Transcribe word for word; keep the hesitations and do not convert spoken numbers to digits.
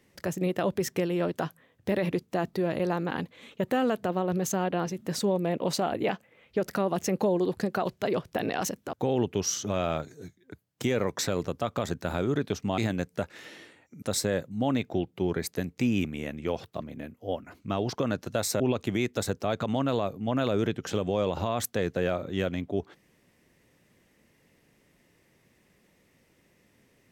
jotka niitä opiskelijoita perehdyttää työelämään. Ja tällä tavalla me saadaan sitten Suomeen osaajia, jotka ovat sen koulutuksen kautta jo tänne asettaa. Koulutuskierrokselta takaisin tähän yritysmaahan, että se monikulttuuristen tiimien johtaminen on. Mä uskon, että tässä Ullakin viittasi, että aika monella, monella yrityksellä voi olla haasteita ja, ja niin kuin